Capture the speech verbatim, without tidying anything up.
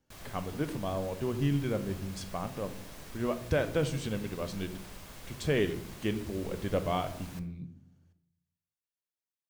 kampet lidt for meget over, det var hele det der med hendes barndom. Det var, der, der synes jeg nemlig, det var sådan et totalt genbrug af det, der var i den